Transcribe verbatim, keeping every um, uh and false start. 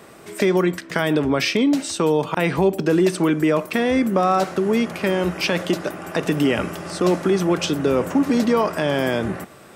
favorite kind of machine, so I hope the list will be okay, but we can check it at the end. So please watch the full video and